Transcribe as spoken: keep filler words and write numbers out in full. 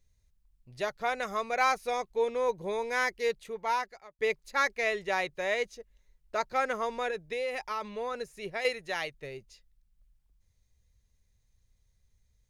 जखन हमरासँ कोनो घोंघाकेँ छूबाक अपेक्षा कयल जाइत अछि तखन हमर देह आ मन सिहरि जाइत अछि।